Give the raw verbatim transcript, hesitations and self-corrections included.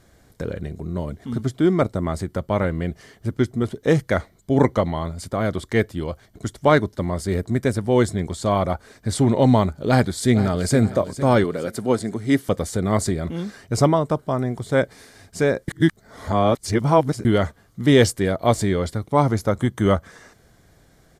niin kuin noin. Kun se pystyy ymmärtämään sitä paremmin, niin se pystyy myös ehkä purkamaan sitä ajatusketjua ja pystyy vaikuttamaan siihen, että miten se voisi niin kuin saada sen sun oman lähetyssignaalin sen ta- taajuudelle, että se voisi niin kuin hiffata sen asian. Mm. Ja samalla tapaa niin kuin se, se kykyä viestiä asioista, vahvistaa kykyä